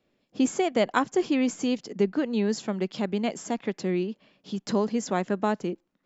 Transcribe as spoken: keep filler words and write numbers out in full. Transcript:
He said that after he received the good news from the Cabinet Secretary he told his wife about it